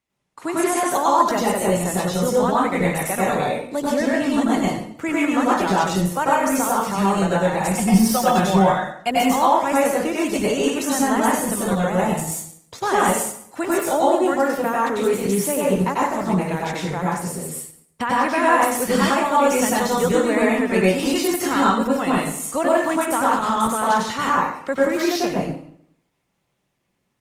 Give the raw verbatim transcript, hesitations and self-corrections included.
Quince has all the jet-setting essentials you'll want for your next getaway, like European linen, premium luggage options, buttery soft Italian leather bags, and so much more. And it's all priced at fifty to eighty percent less than similar brands. Plus, Quince only works with factories that use safe and ethical manufacturing practices. Pack your bags with high-quality essentials you'll be wearing for vacations to come with Quince. Go to quince dot com slash pack for free shipping.